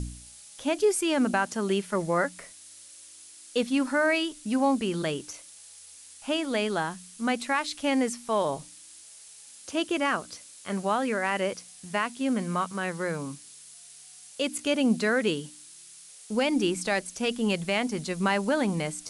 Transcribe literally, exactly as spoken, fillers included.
Can't you see I'm about to leave for work? If you hurry, you won't be late. Hey Layla, my trash can is full. Take it out, and while you're at it, vacuum and mop my room. It's getting dirty. Wendy starts taking advantage of my willingness